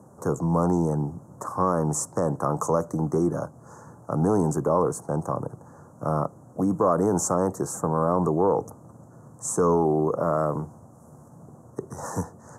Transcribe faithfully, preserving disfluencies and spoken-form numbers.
of money and time spent on collecting data, uh, millions of dollars spent on it. Uh, we brought in scientists from around the world. So um,